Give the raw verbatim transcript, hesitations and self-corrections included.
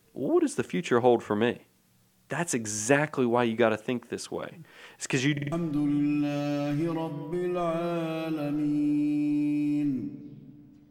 what does the future hold for me? That's exactly why you got to think this way. It's because you... Alhamdulillahi Rabbil Alameen.